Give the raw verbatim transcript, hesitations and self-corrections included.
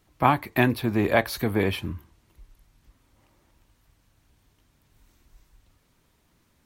Back into the excavation.